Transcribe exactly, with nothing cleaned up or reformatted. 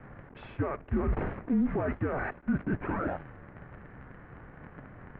Shotgun. Oh my god.